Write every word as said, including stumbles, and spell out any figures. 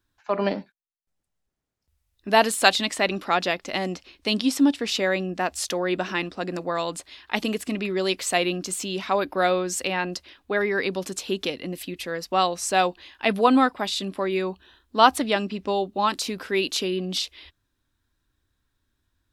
for me. That is such an exciting project, and thank you so much for sharing that story behind Plug in the World. I think it's going to be really exciting to see how it grows and where you're able to take it in the future as well. So I have one more question for you. Lots of young people want to create change.